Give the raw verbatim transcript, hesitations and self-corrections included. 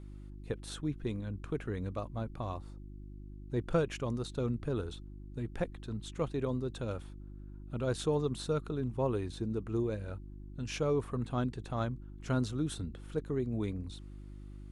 kept sweeping and twittering about my path. They perched on the stone pillars, they pecked and strutted on the turf, and I saw them circle in volleys in the blue air and show from time to time translucent, flickering wings.